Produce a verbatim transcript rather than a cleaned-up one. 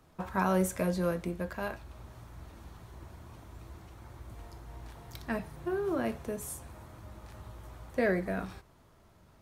I'll probably schedule a diva cut. I feel like this, there we go.